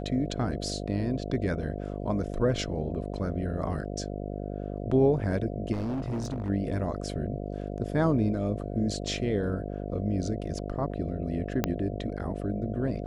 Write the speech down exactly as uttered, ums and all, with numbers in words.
two types stand together on the threshold of clavier art. Bull had gained his degree at Oxford, the founding of whose chair of music is popularly attributed to Alfred the Great.